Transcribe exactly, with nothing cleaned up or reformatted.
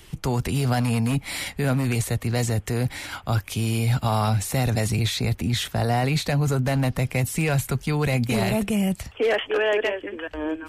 Tóth Éva néni, ő a művészeti vezető, aki a szervezésért is felel. Isten hozott benneteket, sziasztok, jó reggelt! Jó reggelt! Sziasztok, jó reggelt!